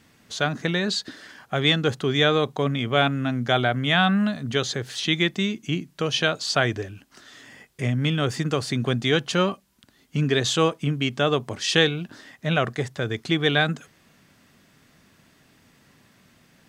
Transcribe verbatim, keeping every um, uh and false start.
Los Ángeles, habiendo estudiado con Iván Galamian, Joseph Szigeti y Tosha Seidel. En mil novecientos cincuenta y ocho ingresó invitado por Shell en la orquesta de Cleveland